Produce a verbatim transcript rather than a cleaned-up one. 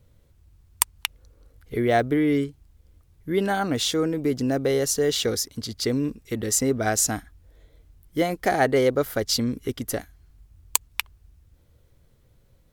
Ewiabere, wina ano hyew no begyina bɛyɛ Celsius nkyekyɛm aduasa ebiasa. Yɛnkaa dɛ yɛbɛfa kyim ekita.